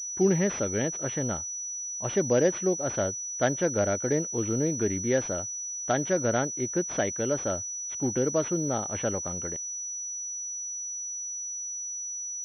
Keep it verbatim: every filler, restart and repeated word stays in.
पूण हें सगळेंच अशें ना. अशे बरेच लोक आसात, तांच्या घराकडेन अजूनय गरिबी आसा, तांच्या घरांत एकच सायकल आसा, स्कूटरपासून ना अशा लोकांकडेन.